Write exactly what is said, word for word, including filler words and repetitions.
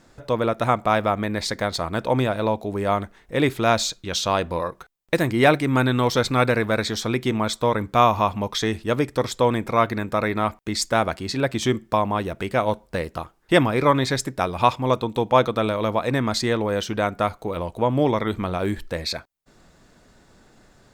ole vielä tähän päivään mennessäkään saaneet omia elokuviaan, eli Flash ja Cyborg. Etenkin jälkimmäinen nousee Snyderin versiossa likimaisstorin päähahmoksi, ja Victor Stonein traaginen tarina pistää väkisilläkin symppaamaan jäpikäotteita. Hieman ironisesti tällä hahmolla tuntuu paikotelle olevan enemmän sielua ja sydäntä kuin elokuvan muulla ryhmällä yhteensä.